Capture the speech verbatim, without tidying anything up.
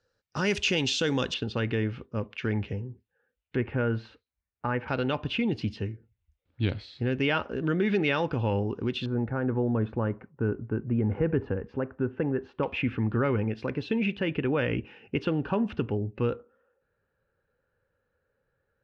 I have changed so much since I gave up drinking because I've had an opportunity to. Yes. You know, the uh, removing the alcohol, which is in kind of almost like the, the, the inhibitor. It's like the thing that stops you from growing. It's like as soon as you take it away, it's uncomfortable, but